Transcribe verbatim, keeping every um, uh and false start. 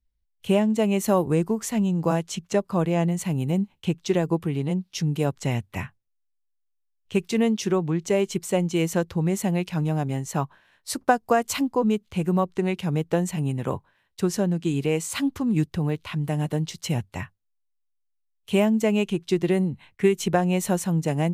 개항장에서 외국 상인과 직접 거래하는 상인은 객주라고 불리는 중개업자였다. 객주는 주로 물자의 집산지에서 도매상을 경영하면서 숙박과 창고 및 대금업 등을 겸했던 상인으로 조선 후기 이래 상품 유통을 담당하던 주체였다. 개항장의 객주들은 그 지방에서 성장한